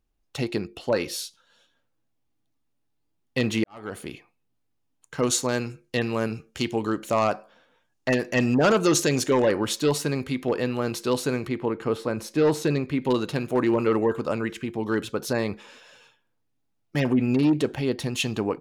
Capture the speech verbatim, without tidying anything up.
taken place in geography, coastland, inland, people group thought, and, and none of those things go away. We're still sending people inland, still sending people to coastland, still sending people to the ten forty window to work with unreached people groups, but saying, man, we need to pay attention to what